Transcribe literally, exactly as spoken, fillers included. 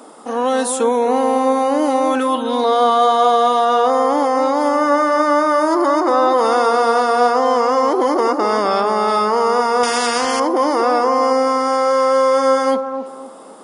رسول الله